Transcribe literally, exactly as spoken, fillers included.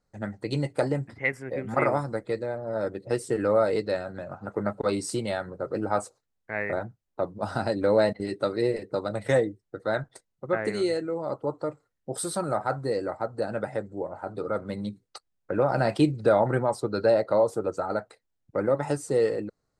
احنا محتاجين نتكلم بتحس ان في مرة مصيبة. واحدة كده. بتحس اللي هو ايه ده يا عم، احنا كنا كويسين يا عم، طب ايه اللي حصل؟ ايوه. فاهم؟ طب اللي هو يعني طب ايه، طب انا خايف. فاهم؟ ايوه. فببتدي اللي هو اتوتر، وخصوصا لو حد لو حد انا بحبه او حد قريب مني. فاللي هو انا اكيد عمري ما اقصد اضايقك او اقصد ازعلك. فاللي هو بحس